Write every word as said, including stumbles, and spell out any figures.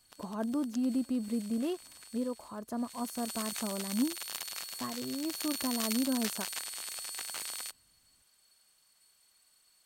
घट्दो जिडिपी वृद्धिले मेरो खर्चमा असर पार्छ होला नि। साह्रै सुर्ता लागिरहेछ।